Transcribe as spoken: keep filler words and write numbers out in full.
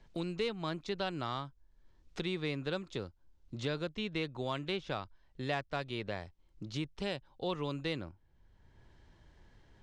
उं'दे मंच दा नांऽ त्रिवेंद्रम च जगती दे गुआंढै शा लैता गेदा ऐ जित्थै ओह् रौंह्‌दे न।